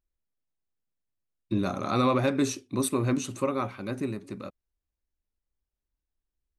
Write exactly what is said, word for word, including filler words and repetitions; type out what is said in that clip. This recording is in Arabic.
لا لا، انا ما بحبش، بص ما بحبش اتفرج على الحاجات اللي بتبقى